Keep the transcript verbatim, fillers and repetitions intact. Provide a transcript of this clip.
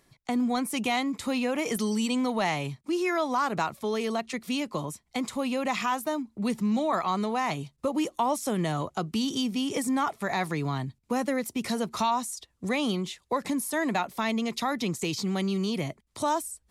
And once again, Toyota is leading the way. We hear a lot about fully electric vehicles, and Toyota has them with more on the way. But we also know a B E V is not for everyone, whether it's because of cost, range, or concern about finding a charging station when you need it. Plus,